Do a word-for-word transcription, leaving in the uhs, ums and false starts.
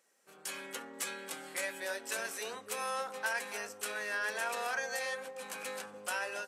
Jefe ocho cinco, aquí estoy a la orden.